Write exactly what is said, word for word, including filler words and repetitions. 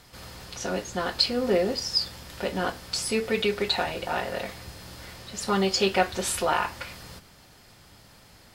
So it's not too loose, but not super duper tight either. Just want to take up the slack.